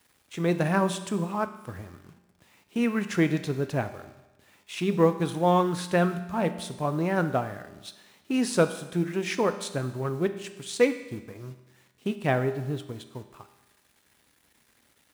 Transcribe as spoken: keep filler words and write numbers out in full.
She made the house too hot for him. He retreated to the tavern. She broke his long-stemmed pipes upon the andirons. He substituted a short-stemmed one, which, for safekeeping, he carried in his waistcoat pocket.